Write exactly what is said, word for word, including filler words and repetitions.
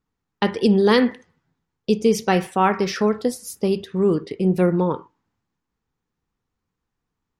At in length, it is by far the shortest state route in Vermont.